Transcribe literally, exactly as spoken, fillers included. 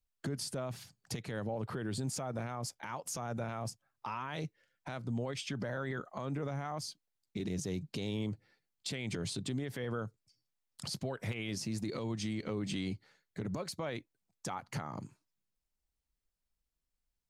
Good stuff. Take care of all the critters inside the house, outside the house. I have the moisture barrier under the house. It is a game changer. So do me a favor. Sport Hayes. He's the O G O G. Go to bugs bite dot com.